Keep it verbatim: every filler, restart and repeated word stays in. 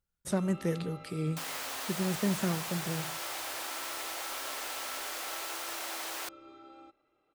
a meter lo que, que tienes pensado comprar.